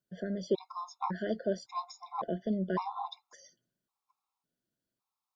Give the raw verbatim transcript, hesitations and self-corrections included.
pharmaceuticals are high-cost drugs that are often biologics.